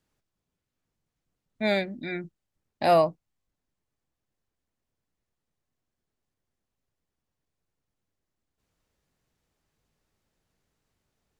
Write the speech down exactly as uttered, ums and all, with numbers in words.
امم امم اه.